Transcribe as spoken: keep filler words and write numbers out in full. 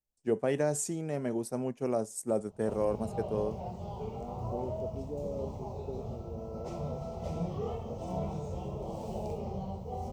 Yo para ir al cine me gustan mucho las, las de terror más que todo. Pues Capilla un poquito de miedo, ¿sabes?